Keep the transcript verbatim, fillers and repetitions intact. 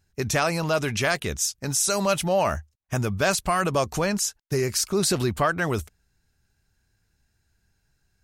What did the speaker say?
Italian leather jackets, and so much more. And the best part about Quince, they exclusively partner with